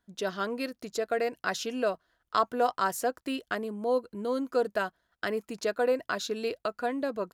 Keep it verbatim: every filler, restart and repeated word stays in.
जहांगीर तिचेकडेन आशिल्लो आपलो आसक्ती आनी मोग नोंद करता आनी तिचेकडेन आशिल्ली अखंड भक्ती